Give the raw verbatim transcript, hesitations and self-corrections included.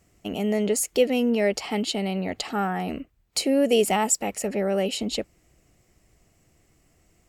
And then just giving your attention and your time to these aspects of your relationship.